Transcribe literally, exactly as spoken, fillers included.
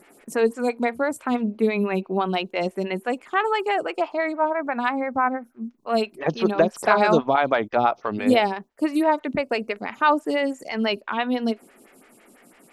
so it's like my first time doing like one like this, and it's like kind of like a like a Harry Potter, but not Harry Potter, like That's you what, know that's kind of the style. vibe I got from it. Yeah, because you have to pick like different houses, and like I'm in like